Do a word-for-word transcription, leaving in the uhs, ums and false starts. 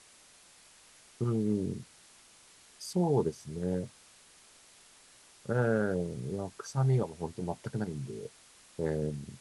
うんうん。そうですね。ええ、いや、臭みがもうほんと全くないんで、ええ。